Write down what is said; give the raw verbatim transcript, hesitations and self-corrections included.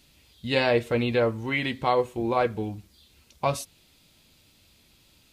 Yeah, if I need a really powerful light bulb, I'll